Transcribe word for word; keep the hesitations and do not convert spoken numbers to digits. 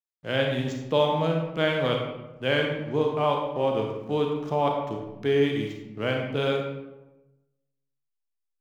An installment plan was then worked out for the food court to pay its rental.